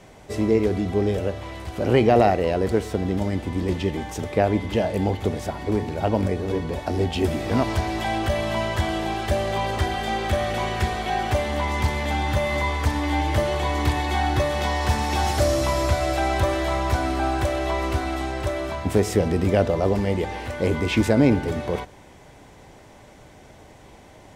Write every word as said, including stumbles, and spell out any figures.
Il desiderio di voler regalare alle persone dei momenti di leggerezza, perché la vita già è molto pesante, quindi la commedia dovrebbe alleggerire, no? Un festival dedicato alla commedia è decisamente importante.